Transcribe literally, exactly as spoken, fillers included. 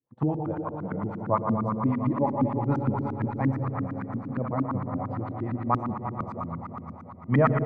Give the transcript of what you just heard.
Softwareverwendungsquanten wie auch Terrorismus sind eins der Bankenanschluss stehen Massenverfassungen. Mehr